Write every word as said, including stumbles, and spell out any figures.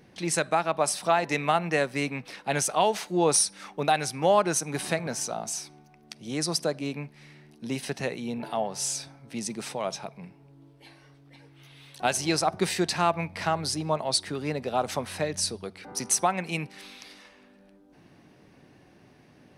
ließ er Barabbas frei, den Mann, der wegen eines Aufruhrs und eines Mordes im Gefängnis saß. Jesus dagegen lieferte er ihn aus, wie sie gefordert hatten. Als sie Jesus abgeführt haben, kam Simon aus Kyrene gerade vom Feld zurück. Sie zwangen ihn,